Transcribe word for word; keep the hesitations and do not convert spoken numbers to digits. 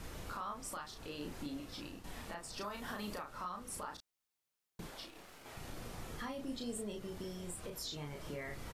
com slash ABG. That's joinhoney.com slash ABG. Hi A B Gs and A B Bs, it's Janet here.